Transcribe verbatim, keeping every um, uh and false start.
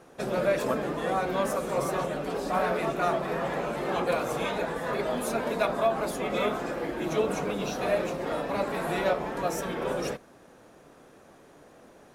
Através da nossa atuação parlamentar em Brasília, recursos aqui da própria SUNIT e de outros ministérios para atender a população em todo o estado.